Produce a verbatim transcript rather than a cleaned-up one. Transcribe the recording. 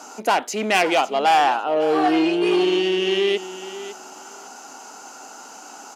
จัดที่ Marriott แล้วแหละเออ